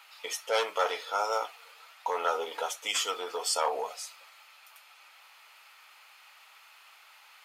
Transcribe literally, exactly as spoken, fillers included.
Está emparejada con la del Castillo de Dos Aguas.